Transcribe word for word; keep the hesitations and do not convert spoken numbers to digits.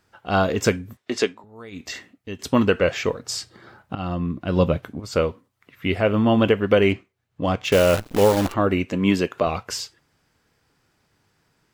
Uh, it's a it's a great. It's one of their best shorts. Um, I love that. So if you have a moment, everybody, watch uh, Laurel and Hardy, The Music Box.